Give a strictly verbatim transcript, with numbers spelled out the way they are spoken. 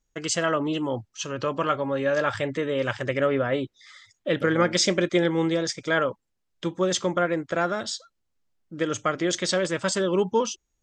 aquí será lo mismo, sobre todo por la comodidad de la gente, de la gente que no viva ahí. El problema que siempre tiene el Mundial es que, claro, tú puedes comprar entradas de los partidos que sabes de fase de grupos